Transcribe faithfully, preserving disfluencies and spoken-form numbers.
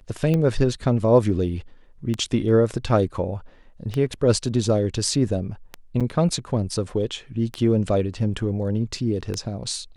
The fame of his convolvuli reached the ear of the Taiko, and he expressed a desire to see them, in consequence of which Rikyū invited him to a morning tea at his house.